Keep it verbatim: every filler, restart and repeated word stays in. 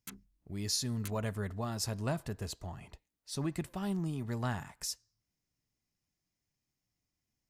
We assumed whatever it was had left at this point, so we could finally relax.